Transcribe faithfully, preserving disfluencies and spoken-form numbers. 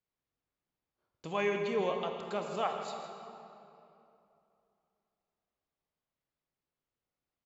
Твое дело отказать.